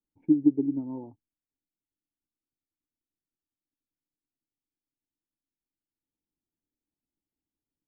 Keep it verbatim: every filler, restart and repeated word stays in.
Fiel die Berliner Mauer.